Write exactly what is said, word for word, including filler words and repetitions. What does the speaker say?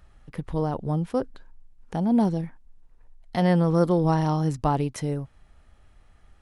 He could pull out one foot, then another, and in a little while his body too.